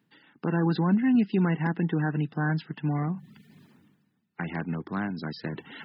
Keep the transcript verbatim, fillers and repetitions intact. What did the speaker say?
But I was wondering if you might happen to have any plans for tomorrow? I had no plans, I said,